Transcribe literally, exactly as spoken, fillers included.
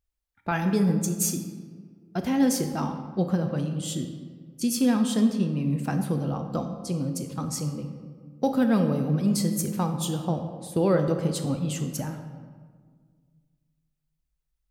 把人变成机器。而泰勒写道，沃克的回应是，机器让身体免于繁琐的劳动，进而解放心灵。沃克认为，我们因此解放之后，所有人都可以成为艺术家。